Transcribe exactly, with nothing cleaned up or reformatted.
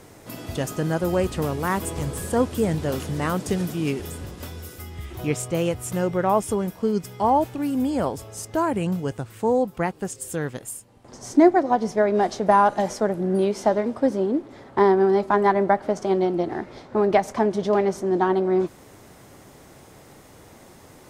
Just another way to relax and soak in those mountain views. Your stay at Snowbird also includes all three meals, starting with a full breakfast service. Snowbird Lodge is very much about a sort of new Southern cuisine, um, and they find that in breakfast and in dinner, and when guests come to join us in the dining room.